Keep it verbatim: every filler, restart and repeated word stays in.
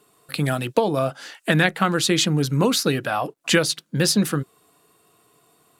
working on Ebola, and that conversation was mostly about just misinformation.